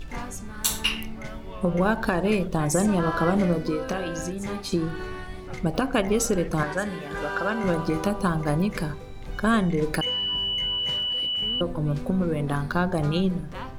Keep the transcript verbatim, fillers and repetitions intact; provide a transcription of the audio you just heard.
Obwakare Tanzania bakaba nibagyeta izina ki? Batakaryesire Tanzania bakaba nibagyeta Tanganyika kandi omu rukumi rwenda nkaaga niina